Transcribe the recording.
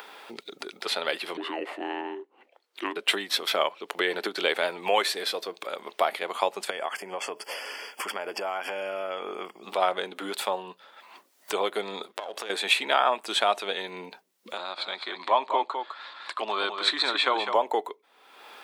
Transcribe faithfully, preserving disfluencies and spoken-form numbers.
Dat zijn een beetje van mezelf, uh, ja. de treats of zo. Daar probeer je naartoe te leven. En het mooiste is dat we een paar keer hebben gehad. In twintig achttien was dat volgens mij dat jaar uh, waar we in de buurt van... Toen had ik een paar optredens in China aan. Toen zaten we in, uh, denk ik in Bangkok. Toen konden we precies in de show in Bangkok